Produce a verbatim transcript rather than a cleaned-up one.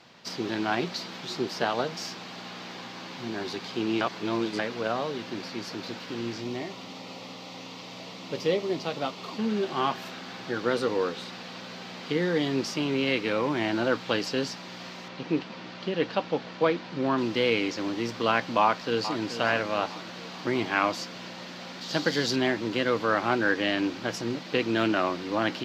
tonight for some salads. And our zucchini knows right well. You can see some zucchinis in there. But today we're going to talk about cooling off your reservoirs. Here in San Diego and other places, you can get a couple quite warm days, and with these black boxes inside of a greenhouse, temperatures in there can get over one hundred, and that's a big no-no. You want to keep